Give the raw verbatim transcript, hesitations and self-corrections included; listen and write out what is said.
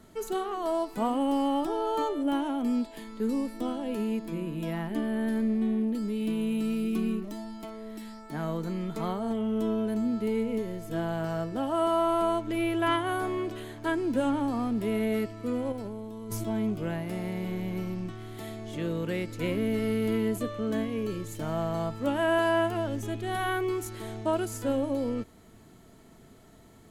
of our land to fight the enemy. Now then Holland is a lovely land, and on it grows fine grain. Sure it is a place of residence for a soul